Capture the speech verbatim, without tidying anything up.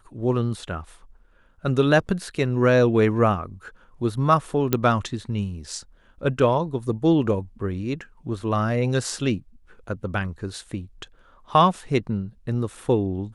woolen stuff, and the leopard-skin railway rug was muffled about his knees. A dog of the bulldog breed was lying asleep at the banker's feet, half hidden in the folds